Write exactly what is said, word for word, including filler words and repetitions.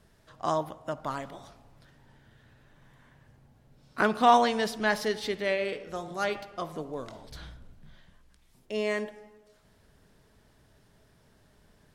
of the Bible. I'm calling this message today, The Light of the World. And